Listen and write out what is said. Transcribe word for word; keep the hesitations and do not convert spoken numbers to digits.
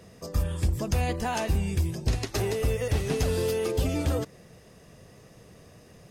for better living.